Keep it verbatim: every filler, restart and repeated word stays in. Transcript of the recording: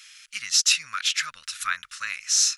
It is too much trouble to find a place.